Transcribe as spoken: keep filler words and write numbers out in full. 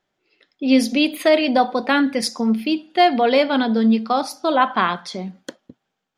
Gli svizzeri dopo tante sconfitte volevano ad ogni costo la pace.